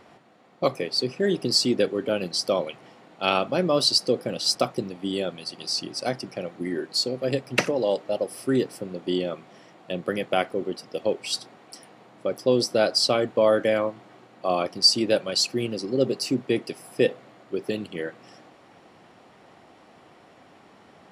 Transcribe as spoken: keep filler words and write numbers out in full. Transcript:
Okay, so here you can see that we're done installing. Uh, my mouse is still kind of stuck in the V M, as you can see. It's acting kind of weird. So if I hit Control Alt, that'll free it from the V M and bring it back over to the host. If I close that sidebar down, uh, I can see that my screen is a little bit too big to fit within here.